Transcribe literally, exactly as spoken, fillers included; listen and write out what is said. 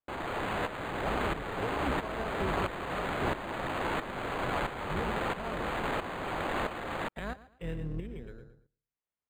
At and near